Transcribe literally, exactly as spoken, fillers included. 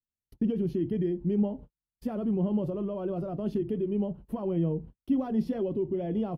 bí Jésù ṣe ìkéde mímọ́ tí Ànábì Muhammad sallallahu alaihi wasallam tó ń ṣe ìkéde mímọ́ fún àwọn èèyàn kí wá ní iṣẹ́ ìwọ tó pera ẹ̀ ní